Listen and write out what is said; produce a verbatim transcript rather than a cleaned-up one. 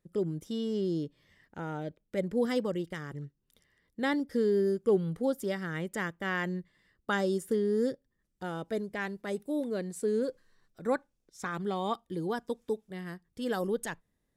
กลุ่มที่เป็นผู้ให้บริการนั่นคือกลุ่มผู้เสียหายจากการไปซื้อเอ่อเป็นการไปกู้เงินซื้อรถสามล้อหรือว่าตุ๊กๆนะคะที่เรารู้จัก